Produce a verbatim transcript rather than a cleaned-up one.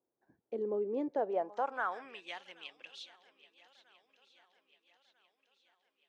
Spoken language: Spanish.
El movimiento había en torno a un millar de miembros.